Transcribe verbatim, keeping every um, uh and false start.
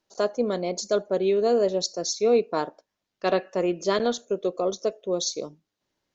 estat i maneig del període de gestació i part, caracteritzant els protocols d'actuació.